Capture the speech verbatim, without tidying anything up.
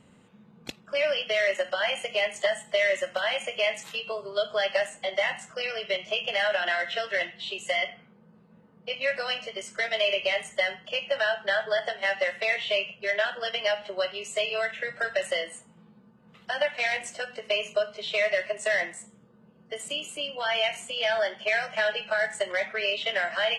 Clearly there is a bias against us, there is a bias against people who look like us, and that's clearly been taken out on our children, she said. If you're going to discriminate against them, kick them out, not let them have their fair shake. You're not living up to what you say your true purpose is. Other parents took to Facebook to share their concerns. The C C Y F C L and Carroll County Parks and Recreation are hiding